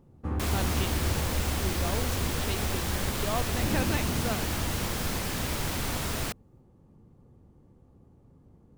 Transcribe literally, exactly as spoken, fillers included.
I'm getting results and achieving the job and that kind of thing. So